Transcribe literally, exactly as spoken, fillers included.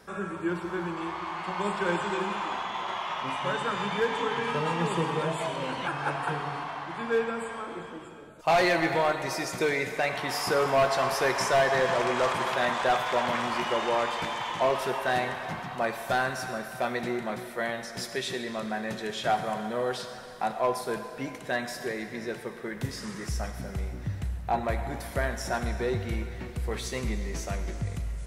ویدیوشو ببینید چون باز جایزه داریم مستایشم ویدیوی توی Hi everyone, this is Toy. Thank you so much. I'm so excited. I would love to thank Daft Punk Music Awards. Also thank my fans, my family, my friends, especially my manager Shahram Noors, and also a big thanks to A V Z for producing this song for me, and my good friend Sami Begi for singing this song with me.